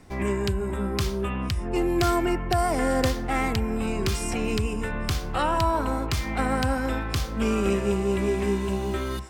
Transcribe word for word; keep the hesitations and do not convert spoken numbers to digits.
blue. You know me better and you see all of me.